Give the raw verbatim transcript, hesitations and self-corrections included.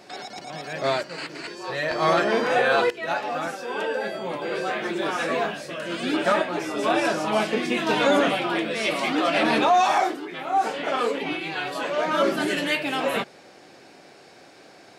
Alright. Yeah, alright. Yeah. That, no. No! No!